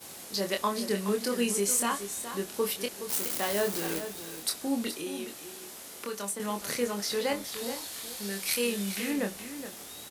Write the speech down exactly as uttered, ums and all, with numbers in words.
j'avais envie de m'autoriser ça, de profiter de cette période trouble et potentiellement très anxiogène pour me créer une bulle